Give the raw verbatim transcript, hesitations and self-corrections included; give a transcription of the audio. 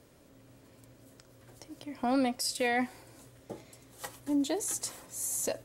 Take your whole mixture and just sip.